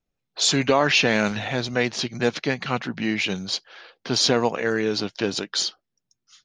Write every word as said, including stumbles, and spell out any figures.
Sudarshan has made significant contributions to several areas of physics.